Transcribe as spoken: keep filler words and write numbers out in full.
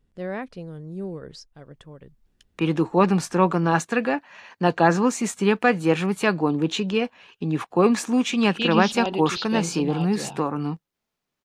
They're acting on yours, I retorted. Перед уходом строго-настрого наказывал сестре поддерживать огонь в очаге и ни в коем случае не открывать окошко на северную сторону.